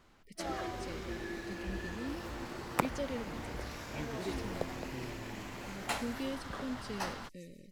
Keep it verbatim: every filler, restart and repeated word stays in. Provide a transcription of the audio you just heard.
그쵸. 이제 어떤 동생이 일자리를 만들자. 우리 팀은. 그게 첫 번째 네.